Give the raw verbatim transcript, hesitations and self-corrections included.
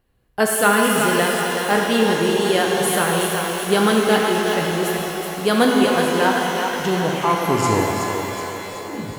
الصعید ضلع عربی حویلی یا الصعید یمن کا ایک فہرست یمن کے اضلاع جو محافظ